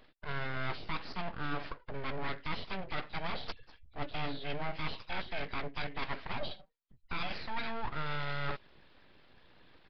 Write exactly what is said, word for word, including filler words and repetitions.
uh, section of manual testing document, which is remove hashtag, so you can take that reference. Also, uh,